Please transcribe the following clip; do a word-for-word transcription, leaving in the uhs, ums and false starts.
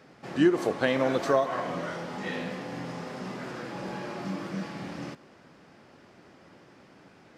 Beautiful paint on the truck.